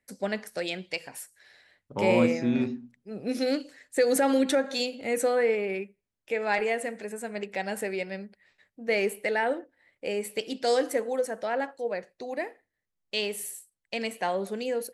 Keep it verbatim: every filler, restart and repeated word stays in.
supone que estoy en Texas, Oh, que sí. mm, ujú, se usa mucho aquí eso de que varias empresas americanas se vienen de este lado, este, y todo el seguro, o sea, toda la cobertura es en Estados Unidos.